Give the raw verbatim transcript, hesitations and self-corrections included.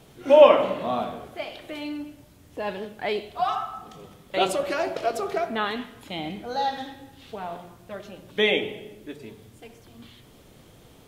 Four. Five. Six. Bing. Seven. Eight. Oh. Eight. That's okay. That's okay. Nine. Ten. Eleven. Twelve. Thirteen. Bing. Fifteen. Sixteen.